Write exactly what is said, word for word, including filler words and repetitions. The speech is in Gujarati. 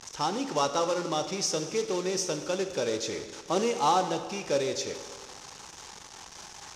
સ્થાનિક વાતાવરણમાંથી સંકેતોને સંકલિત કરે છે અને આ નક્કી કરે છે